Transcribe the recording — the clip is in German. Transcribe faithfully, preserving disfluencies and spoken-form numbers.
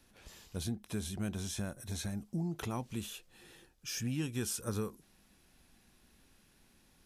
Das sind, das, ich meine, das ist ja, das ist ein unglaublich schwieriges, also